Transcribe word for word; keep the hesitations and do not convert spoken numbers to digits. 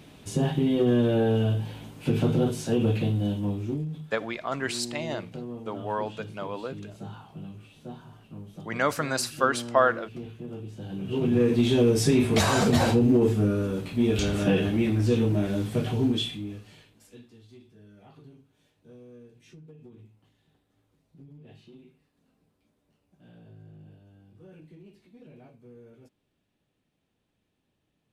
الساحلي في الفترات الصعيبة كان موجود. That we understand the world that Noah lived in. We know from this first part of